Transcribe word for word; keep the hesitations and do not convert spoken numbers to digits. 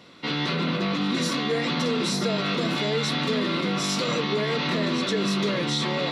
Used to wreck doing stuff, my face burning. Started wearing pants just to wear it short.